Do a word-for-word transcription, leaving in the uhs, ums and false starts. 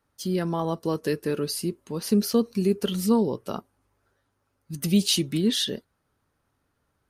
Тія мала платити Русі по сімсот літр золота — вдвічі більше,